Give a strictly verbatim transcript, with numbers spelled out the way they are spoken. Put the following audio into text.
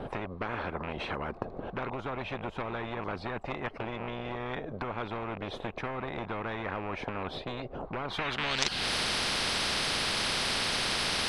بحر می شود. در گزارش دو ساله وضعیت اقلیمی دو هزار و بیست و چهار اداره هواشناسی و سازمان